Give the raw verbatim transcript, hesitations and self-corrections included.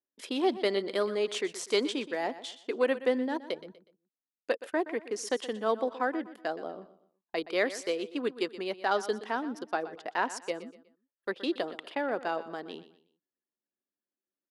If he had been an ill-natured, stingy wretch, it would have been nothing. But Frederick is such a noble-hearted fellow. I dare say he would give me a thousand pounds if I were to ask him, for he don't care about money.